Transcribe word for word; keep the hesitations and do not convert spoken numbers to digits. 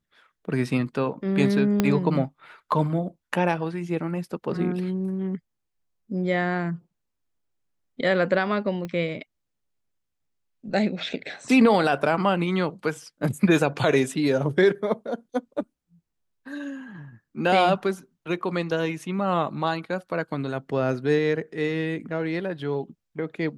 porque siento, pienso, digo Mm, como, ¿cómo carajos hicieron esto posible? mm, ya, ya la trama como que da igual Sí, casi. no, la trama, niño, pues desaparecida, pero nada, Sí, pues recomendadísima Minecraft para cuando la puedas ver, eh, Gabriela. Yo creo que